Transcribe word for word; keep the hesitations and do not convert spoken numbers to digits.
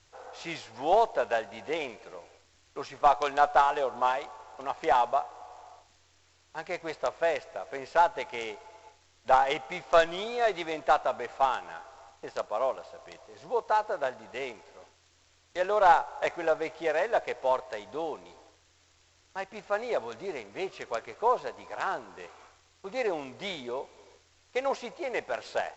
si svuota dal di dentro. Lo si fa col Natale ormai, una fiaba. Anche questa festa, pensate che da Epifania è diventata Befana, questa parola sapete, svuotata dal di dentro. E allora è quella vecchierella che porta i doni. Ma Epifania vuol dire invece qualche cosa di grande, vuol dire un Dio che non si tiene per sé,